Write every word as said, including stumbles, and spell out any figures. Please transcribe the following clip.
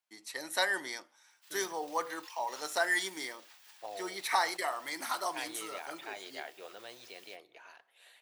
前三十名，最后我只跑了个三十一名，哦、就一差一点没拿到名次，很可惜，差一点，有那么一点点遗憾。